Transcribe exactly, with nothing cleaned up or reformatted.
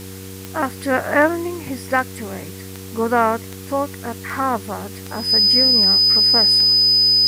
After earning his doctorate, Goddard taught at Harvard as a junior professor.